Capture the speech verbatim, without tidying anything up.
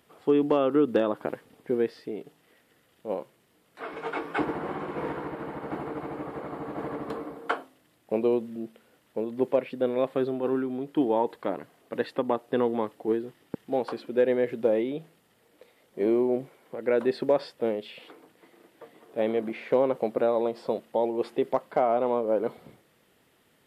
Foi o barulho dela, cara. Deixa eu ver se... Ó. Quando eu, quando eu dou partida nela, ela faz um barulho muito alto, cara. Parece que tá batendo alguma coisa. Bom, se vocês puderem me ajudar aí, eu agradeço bastante. Tá aí minha bichona, comprei ela lá em São Paulo. Gostei pra caramba, velho.